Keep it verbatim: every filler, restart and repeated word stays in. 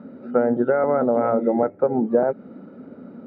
gusangira, abana bahabwa amata mu byatsi.